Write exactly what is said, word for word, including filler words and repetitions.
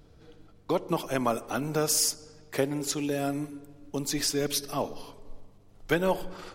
Gott noch einmal anders kennenzulernen und sich selbst auch. Wenn auch